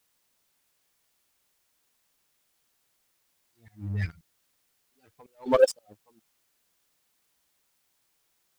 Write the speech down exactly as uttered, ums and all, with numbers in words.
يعني ده الأرقام أول مرة أسمع الأرقام دي.